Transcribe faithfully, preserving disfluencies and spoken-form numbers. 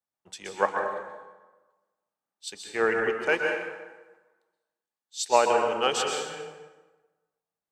onto your rocker. Secure in grip tape. Slide on the notion.